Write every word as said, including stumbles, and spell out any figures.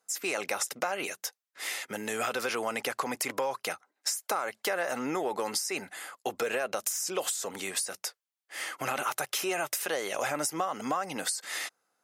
Svelgastberget. Men nu hade Veronica kommit tillbaka, starkare än någonsin och beredd att slåss om ljuset. Hon hade attackerat Freja och hennes man Magnus.